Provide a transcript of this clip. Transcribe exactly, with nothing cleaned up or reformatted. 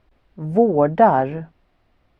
vårdar